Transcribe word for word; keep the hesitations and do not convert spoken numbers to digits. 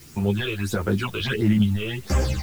mondial et les herbes dures déjà éliminées.